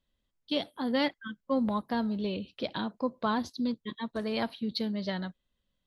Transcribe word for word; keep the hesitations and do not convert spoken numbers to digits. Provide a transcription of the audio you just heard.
कि अगर आपको मौका मिले कि आपको पास्ट में जाना पड़े या फ्यूचर में जाना पड़े,